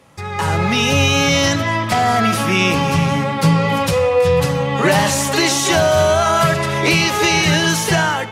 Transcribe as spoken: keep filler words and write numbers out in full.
Amin, en fin. Rest assured if you start